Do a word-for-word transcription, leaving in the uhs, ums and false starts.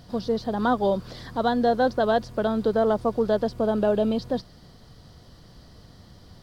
José Saramago. A banda dels debats, però, en tota la facultat es poden veure més testimonials